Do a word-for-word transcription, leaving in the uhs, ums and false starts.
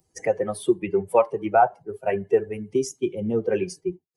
scatenò subito un forte dibattito fra interventisti e neutralisti.